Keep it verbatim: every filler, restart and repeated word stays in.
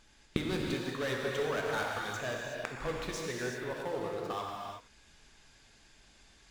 He lifted the grey fedora hat from his head and poked his finger through a hole in the top.